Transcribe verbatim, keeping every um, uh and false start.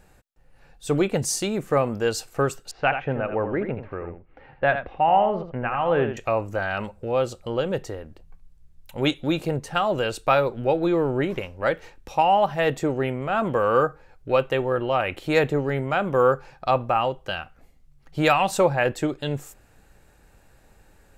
So we can see from this first section that we're reading through that Paul's knowledge of them was limited. We, we can tell this by what we were reading, right? Paul had to remember what they were like. He had to remember about them. He also had to inform